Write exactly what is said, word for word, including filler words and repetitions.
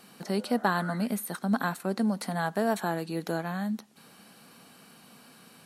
هایی که برنامه استخدام افراد متنوع و فراگیر دارند؟